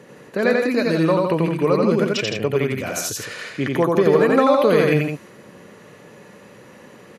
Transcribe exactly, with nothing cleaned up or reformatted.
elettrica dell'otto virgola due per cento per il gas. Il colpevole è noto e